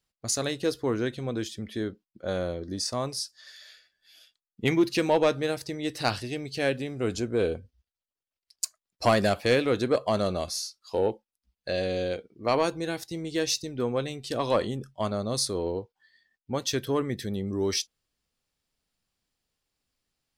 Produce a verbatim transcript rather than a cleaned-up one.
مثلا یکی از پروژه‌ای که ما داشتیم توی لیسانس این بود که ما باید میرفتیم یه تحقیقی میکردیم راجع به پاینپل، راجع به آناناس. خب و بعد میرفتیم میگشتیم دنبال این که آقا این آناناس رو ما چطور میتونیم رشد